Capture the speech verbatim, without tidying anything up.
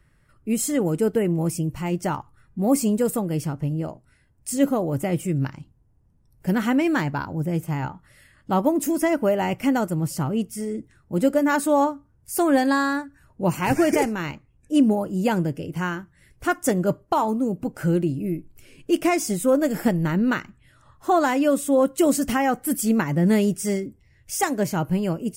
于是我就对模型拍照，模型就送给小朋友，之后我再去买，可能还没买吧，我在猜哦。老公出差回来看到怎么少一只，我就跟他说送人啦，我还会再买一模一样的给他。他整个暴怒不可理喻，一开始说那个很难买，后来又说就是他要自己买的那一只，像个小朋友一